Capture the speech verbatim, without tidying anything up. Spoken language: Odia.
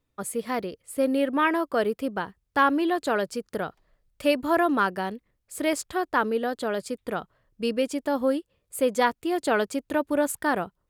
ମସିହାରେ ସେ ନିର୍ମାଣ କରିଥିବା ତାମିଲ ଚଳଚ୍ଚିତ୍ର 'ଥେଭର ମାଗାନ୍' ଶ୍ରେଷ୍ଠ ତାମିଲ ଚଳଚ୍ଚିତ୍ର ବିବେଚିତ ହୋଇ ସେ ଜାତୀୟ ଚଳଚ୍ଚିତ୍ର ପୁରସ୍କାର